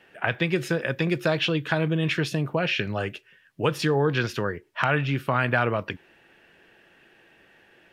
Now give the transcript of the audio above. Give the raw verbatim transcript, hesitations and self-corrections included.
I think it's a, I think it's actually kind of an interesting question. Like, what's your origin story? How did you find out about the